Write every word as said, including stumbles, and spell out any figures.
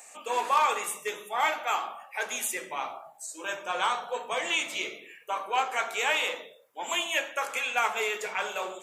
तौबा और इस्तिगफार का हदीस पाक सूरह तलाक को पढ़ लीजिए। तकवा का क्या है? वमन यत्तकिल्लाह यजअल लहू